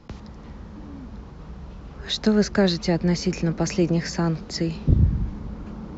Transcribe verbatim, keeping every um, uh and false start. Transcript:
что вы скажете относительно последних санкций